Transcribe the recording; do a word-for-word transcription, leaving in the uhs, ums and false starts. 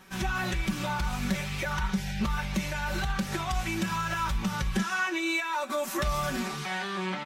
Mattina alla colina, la mattina go front.